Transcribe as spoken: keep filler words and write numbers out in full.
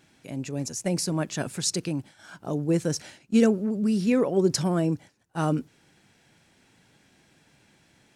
and joins us. Thanks so much uh, for sticking uh, with us. You know, we hear all the time, um,